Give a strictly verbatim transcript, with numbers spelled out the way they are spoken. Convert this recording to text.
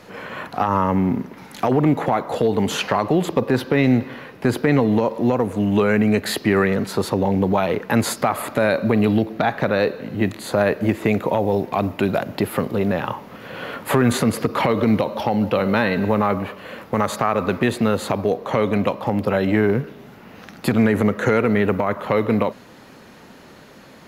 Um, I wouldn't quite call them struggles, but there's been there's been a lot, lot of learning experiences along the way, and stuff that when you look back at it, you'd say, you think, oh, well, I'd do that differently now. For instance, the Kogan dot com domain, when I, when I started the business, I bought Kogan dot com dot A U. Didn't even occur to me to buy Kogan dot com.